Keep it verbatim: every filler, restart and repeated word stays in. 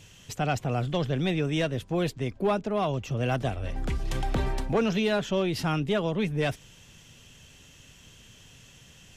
Estará hasta las dos del mediodía, después de cuatro a ocho de la tarde. Buenos días, soy Santiago Ruiz de Az...